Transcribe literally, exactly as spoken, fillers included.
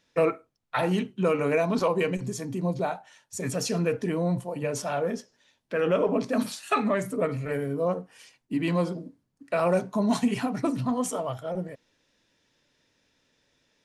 Pero ahí lo logramos, obviamente sentimos la sensación de triunfo, ya sabes, pero luego volteamos a nuestro alrededor y vimos, ahora, ¿cómo diablos vamos a bajar de